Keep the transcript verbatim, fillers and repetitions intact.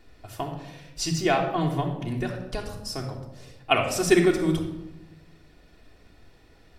à la fin. City à un virgule vingt, l'Inter quatre virgule cinquante. Alors, ça, c'est les cotes que vous trouvez.